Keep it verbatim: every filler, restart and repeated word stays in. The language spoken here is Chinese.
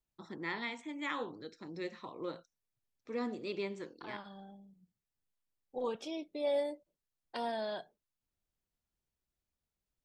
很难来参加我们的团队讨论。不知道你那边怎么样？啊，我这边呃